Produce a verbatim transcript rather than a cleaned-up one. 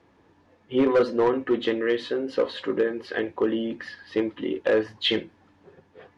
He was known to generations of students and colleagues simply as Jim.